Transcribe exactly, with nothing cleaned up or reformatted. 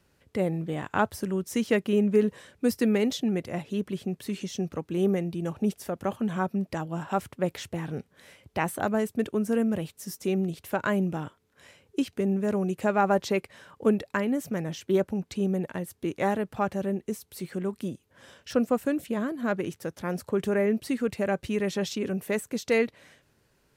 Denn wer absolut sicher gehen will, müsste Menschen mit erheblichen psychischen Problemen, die noch nichts verbrochen haben, dauerhaft wegsperren. Das aber ist mit unserem Rechtssystem nicht vereinbar. Ich bin Veronika Wawacek und eines meiner Schwerpunktthemen als B R-Reporterin ist Psychologie. Schon vor fünf Jahren habe ich zur transkulturellen Psychotherapie recherchiert und festgestellt,